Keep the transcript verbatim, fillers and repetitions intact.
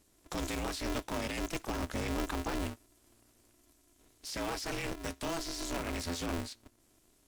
continúa siendo coherente con lo que dijo en campaña. Se va a salir de todas esas organizaciones